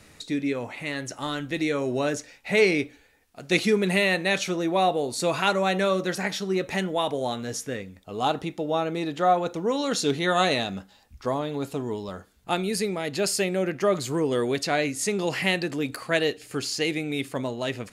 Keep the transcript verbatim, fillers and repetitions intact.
Studio hands-on video was, hey, the human hand naturally wobbles, so how do I know there's actually a pen wobble on this thing? A lot of people wanted me to draw with the ruler, so here I am, drawing with the ruler. I'm using my Just Say No to Drugs ruler, which I single-handedly credit for saving me from a life of